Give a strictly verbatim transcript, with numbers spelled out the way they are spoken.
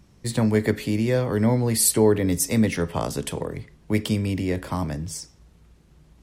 Used on Wikipedia are normally stored in its image repository, Wikimedia Commons.